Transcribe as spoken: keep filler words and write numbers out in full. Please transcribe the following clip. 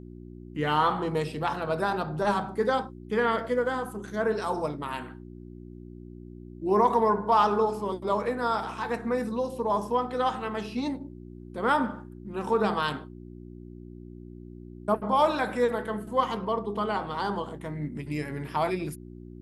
يا عم ماشي بقى، احنا بدأنا بذهب كده كده كده، دهب في الخيار الأول معانا. ورقم أربعة الأقصر، لو لقينا حاجة تميز الأقصر وأسوان كده واحنا ماشيين تمام ناخدها معانا. طب بقول لك ايه، انا كان في واحد برضو طالع معايا، كان من من حوالي